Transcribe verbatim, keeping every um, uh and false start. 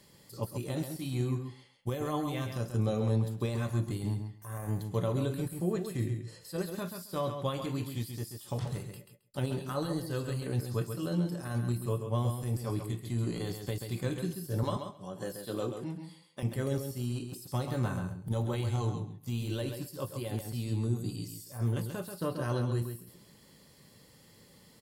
of the M C U. Where are we at at the moment? Where have we been? And what are we looking forward to? So let's perhaps start, why did we choose this topic? I mean, Alan is over here in Switzerland, and we thought one of the things that we could do is basically go to the cinema while they're still open and go and see Spider-Man No Way Home, the latest of the M C U movies. Um, let's perhaps start, Alan, with